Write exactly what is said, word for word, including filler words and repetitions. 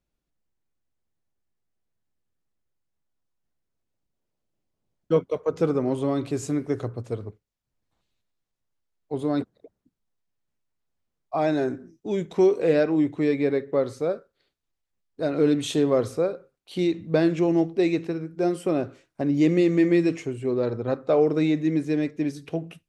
Yok, kapatırdım. O zaman kesinlikle kapatırdım. O zaman aynen, uyku, eğer uykuya gerek varsa, yani öyle bir şey varsa, ki bence o noktaya getirdikten sonra hani yemeği memeyi de çözüyorlardır. Hatta orada yediğimiz yemekte bizi tok